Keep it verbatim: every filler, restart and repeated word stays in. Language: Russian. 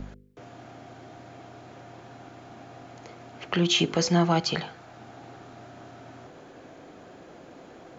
включи познаватель